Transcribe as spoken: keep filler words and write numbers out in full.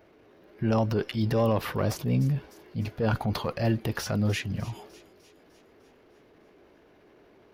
Lors de Idol of Wrestling, il perd contre El Texano Jr.